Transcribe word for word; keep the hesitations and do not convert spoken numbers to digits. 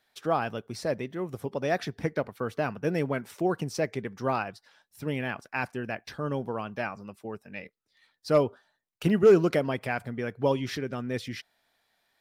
drive, like we said, they drove the football. They actually picked up a first down, but then they went four consecutive drives, three and outs after that turnover on downs on the fourth and eight. So can you really look at Mike Kafka and be like, well, you should have done this. You should